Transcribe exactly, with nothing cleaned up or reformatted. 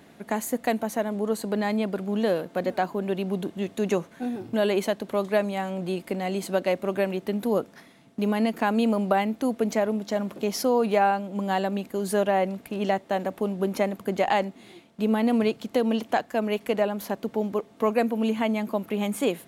Perkasakan pasaran buruh sebenarnya bermula pada tahun dua ribu tujuh mm-hmm. melalui satu program yang dikenali sebagai program Return to Work, di mana kami membantu pencarum-pencarum Perkeso yang mengalami keuzuran, keilatan ataupun bencana pekerjaan, di mana kita meletakkan mereka dalam satu program pemulihan yang komprehensif